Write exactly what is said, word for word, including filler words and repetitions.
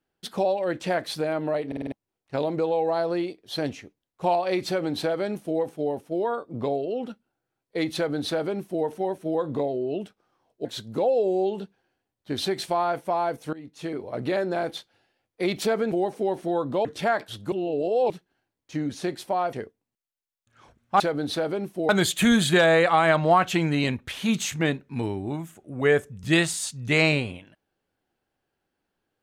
call or text them right now. Tell them Bill O'Reilly sent you. Call eight seven seven, four four four, GOLD, eight seven seven, four four four, GOLD, or it's GOLD to six five five three two. Again, that's eight seven seven, four four four, GOLD. Text GOLD to six five two. seven seven four. On this Tuesday, I am watching the impeachment move with disdain.